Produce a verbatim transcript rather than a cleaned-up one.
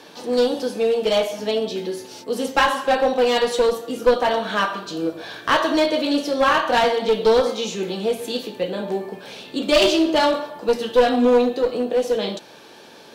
quinhentos mil ingressos vendidos. Os espaços para acompanhar os shows esgotaram rapidinho. A turnê teve início lá atrás, no dia doze de julho, em Recife, Pernambuco, e desde então, com uma estrutura muito impressionante.